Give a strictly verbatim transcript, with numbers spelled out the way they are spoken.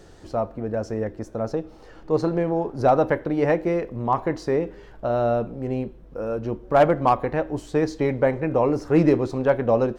साहब की वजह से या किस तरह से, तो असल में वो ज़्यादा फैक्टर ये है कि मार्केट से यानी जो प्राइवेट मार्केट है उससे स्टेट बैंक ने डॉलर्स खरीदे, वो समझा कि डॉलर